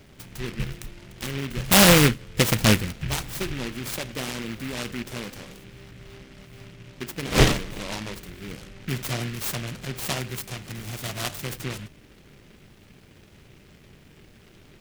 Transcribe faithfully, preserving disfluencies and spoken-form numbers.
Oh, disappointing. That signal you set down in B R B territory. It's been active for almost a year. You're telling me someone outside this company has had access to him?